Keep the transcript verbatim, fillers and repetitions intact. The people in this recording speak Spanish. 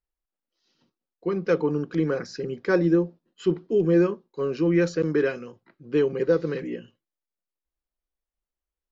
Cuenta con un clima semicálido subhúmedo con lluvias en verano, de humedad media.